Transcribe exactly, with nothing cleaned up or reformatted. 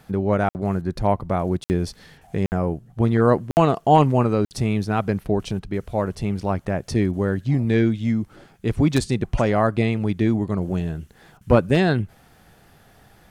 to what I wanted to talk about, which is, you know, when you're one, on one of those teams, and I've been fortunate to be a part of teams like that too, where you knew you, if we just need to play our game, we do, we're going to win. But then